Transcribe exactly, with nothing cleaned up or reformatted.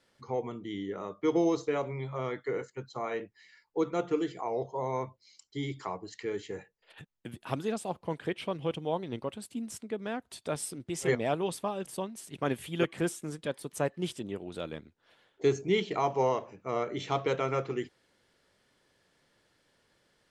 kommen, die äh, Büros werden äh, geöffnet sein und natürlich auch äh, die Grabeskirche. Haben Sie das auch konkret schon heute Morgen in den Gottesdiensten gemerkt, dass ein bisschen ja. mehr los war als sonst? Ich meine, viele Christen sind ja zurzeit nicht in Jerusalem. Das nicht, aber äh, ich habe ja dann natürlich